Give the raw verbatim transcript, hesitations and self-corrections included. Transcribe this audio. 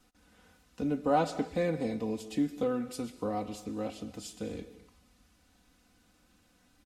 The Nebraska Panhandle is two-thirds as broad as the rest of the state.